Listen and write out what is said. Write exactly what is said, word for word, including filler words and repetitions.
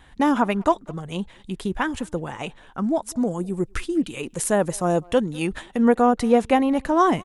Now, having got the money, you keep out of the way, and what's more, you repudiate the service I have done you in regard to Yevgeny Nikolaevich.